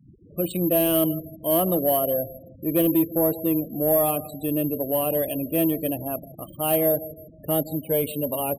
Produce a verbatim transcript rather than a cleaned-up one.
pushing down on the water, you're going to be forcing more oxygen into the water, and again, you're going to have a higher concentration of oxygen